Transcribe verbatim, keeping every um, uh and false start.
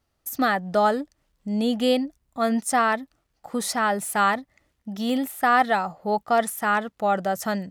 यसमा दल, निगेन, अन्चार, खुसाल सार, गिल सार र होकर सार पर्दछन्।